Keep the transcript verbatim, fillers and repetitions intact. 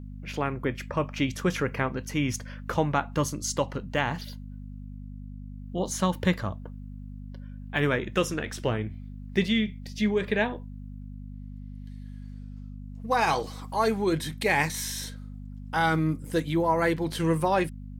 language P U B G Twitter account that teased combat doesn't stop at death. What's self-pickup? Anyway, it doesn't explain. Did you did you work it out? Well, I would guess um, that you are able to revive